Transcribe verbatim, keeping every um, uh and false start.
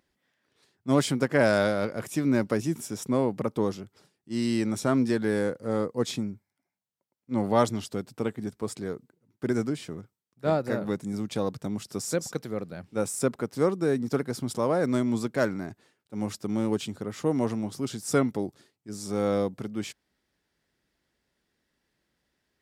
Ну, в общем, такая активная позиция снова про то же. И на самом деле э, очень ну, важно, что этот трек идет после предыдущего. Да, как, да. Как бы это ни звучало, потому что... Сцепка с... твердая. Да, сцепка твердая, не только смысловая, но и музыкальная. Потому что мы очень хорошо можем услышать сэмпл из э, предыдущего.